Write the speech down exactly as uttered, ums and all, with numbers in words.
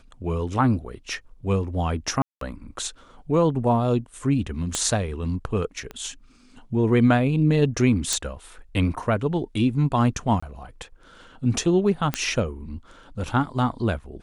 world language, worldwide travel links, worldwide freedom of sale and purchase, will remain mere dream stuff, incredible even by twilight, until we have shown that at that level